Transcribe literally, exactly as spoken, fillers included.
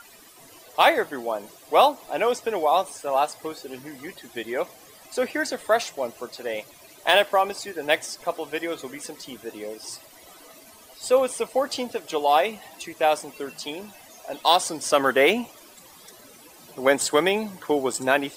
Hi everyone! Well, I know it's been a while since I last posted a new YouTube video, so here's a fresh one for today, and I promise you the next couple videos will be some tea videos. So it's the fourteenth of July two thousand thirteen, an awesome summer day. I went swimming, pool was ninety-three